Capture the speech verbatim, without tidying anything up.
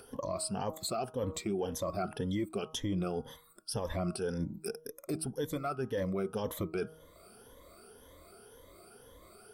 Arsenal. So I've gone two one Southampton. You've got two nil Southampton. It's it's another game where, God forbid,